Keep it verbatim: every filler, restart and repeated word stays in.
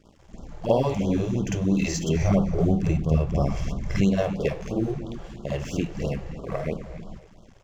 All you do is to help old people bath, clean up their poo, and feed them, right?